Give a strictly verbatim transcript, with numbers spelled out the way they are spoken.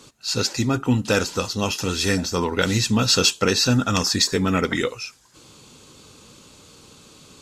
S'estima que un terç dels nostres gens de l'organisme s'expressen en el sistema nerviós.